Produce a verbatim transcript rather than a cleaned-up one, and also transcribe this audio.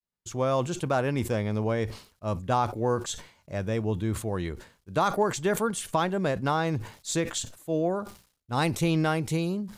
as well. Just about anything in the way of Dock Works, and they will do for you. The Dock Works difference, find them at nine six four, one nine one nine.